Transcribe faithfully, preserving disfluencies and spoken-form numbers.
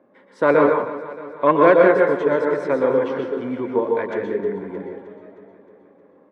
سلام. آنقدر از کوچه است که سلامش را دیر و با عجله می‌گوید.